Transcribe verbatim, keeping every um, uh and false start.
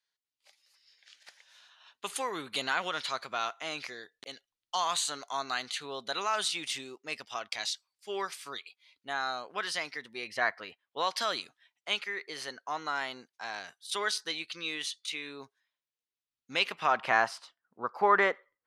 Before we begin, I want to talk about Anchor, an awesome online tool that allows you to make a podcast for free. Now, what is Anchor to be exactly? Well, I'll tell you. Anchor is an online uh, source that you can use to make a podcast, record it,